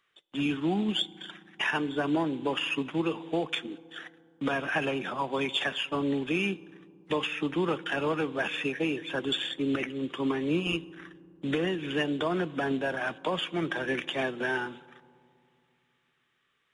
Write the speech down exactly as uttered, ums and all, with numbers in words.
دیروز همزمان با صدور حکم بر علیه آقای کسرانوری با صدور قرار وثیقه صد و سی میلیون تومانی به زندان بندر عباس منتقل کردن